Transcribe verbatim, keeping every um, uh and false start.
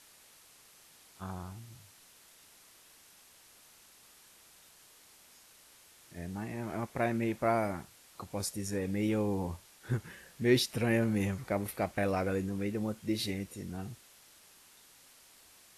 Ah, é, mas é é uma praia meio pra. Que eu posso dizer? Meio. Meio estranha mesmo. Acaba ficar pelado ali no meio de um monte de gente, não?